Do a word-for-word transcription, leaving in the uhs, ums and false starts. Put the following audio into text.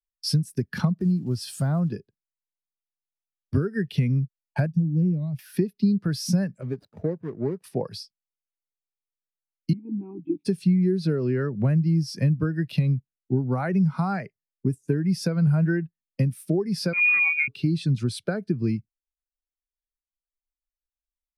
since the company was founded. Burger King had to lay off fifteen percent of its corporate workforce. Even though just a few years earlier, Wendy's and Burger King were riding high with three thousand seven hundred and forty-seven locations respectively,